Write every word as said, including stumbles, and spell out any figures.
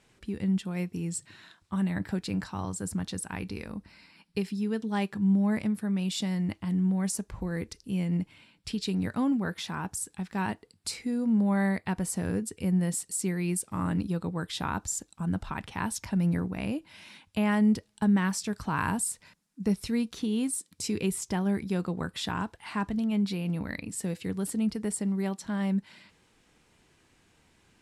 If you enjoy these on-air coaching calls as much as I do, if you would like more information and more support in teaching your own workshops, I've got two more episodes in this series on yoga workshops on the podcast coming your way, and a masterclass, The Three Keys to a Stellar Yoga Workshop, happening in January. So if you're listening to this in real time,